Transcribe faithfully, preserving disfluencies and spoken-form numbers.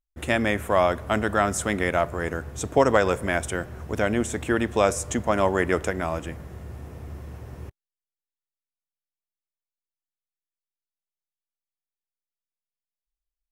Cam A. Frog, underground swing gate operator, supported by LiftMaster, with our new Security Plus two point oh radio technology.